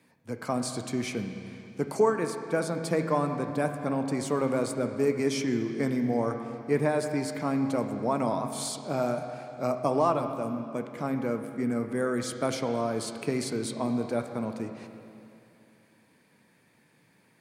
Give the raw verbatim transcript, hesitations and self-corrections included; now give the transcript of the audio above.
The Constitution. The court is, doesn't take on the death penalty sort of as the big issue anymore. It has these kinds of one-offs, uh, uh, a lot of them, but kind of, you know, very specialized cases on the death penalty.